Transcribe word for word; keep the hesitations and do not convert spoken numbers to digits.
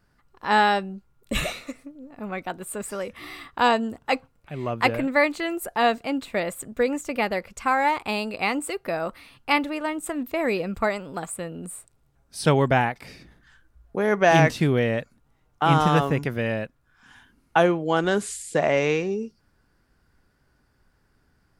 Um, oh my God, that's so silly. Um, a, I love that. A convergence of interests brings together Katara, Aang, and Zuko, and we learn some very important lessons. So we're back. We're back. Into it. Into um, the thick of it. I want to say